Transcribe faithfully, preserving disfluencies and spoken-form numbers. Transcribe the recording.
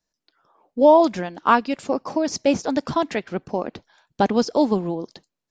Waldron argued for a course based on the contract report, but was overruled.